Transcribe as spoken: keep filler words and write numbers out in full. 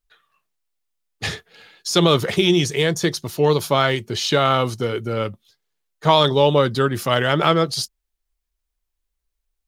some of Haney's antics before the fight, the shove, the the calling Loma a dirty fighter. I'm I'm not just